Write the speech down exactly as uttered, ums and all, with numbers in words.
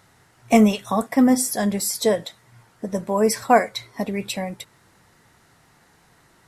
And the alchemists understood that the boy's heart had returned to him.